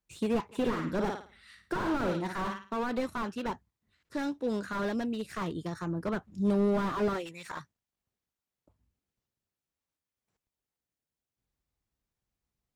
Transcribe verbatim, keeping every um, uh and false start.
ที่ที่หลังก็แบบก็อร่อยนะคะ เพราะว่าด้วยความที่แบบเครื่องปรุงเขาแล้วมันมีไข่อีกอะค่ะ มันก็แบบนัวอร่อยเลยค่ะ